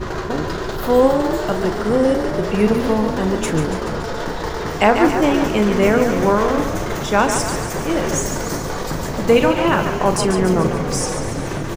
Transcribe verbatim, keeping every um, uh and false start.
full of the good, the beautiful, and the true. Everything in their world just is. They don't have ulterior motives.